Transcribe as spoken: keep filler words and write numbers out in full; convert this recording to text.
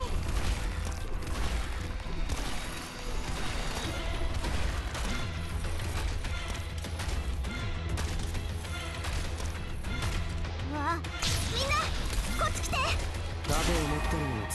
わあ、みんなこっち来て。